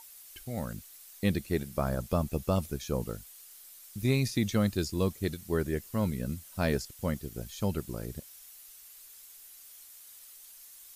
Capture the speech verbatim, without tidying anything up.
torn, indicated by a bump above the shoulder. The A C joint is located where the acromion, highest point of the shoulder blade,